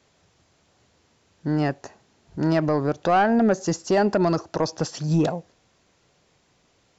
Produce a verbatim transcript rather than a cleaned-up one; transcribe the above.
нет не был виртуальным ассистентом он их просто съел